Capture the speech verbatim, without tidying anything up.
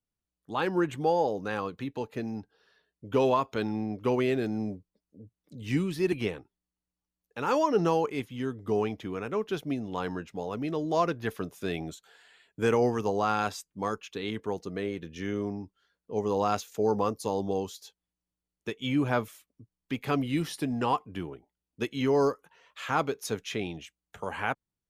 Lime Ridge Mall now, people can go up and go in and use it again. And I want to know if you're going to, and I don't just mean Lime Ridge Mall, I mean a lot of different things that over the last March to April to May to June, over the last four months almost, that you have become used to not doing, that your habits have changed, perhaps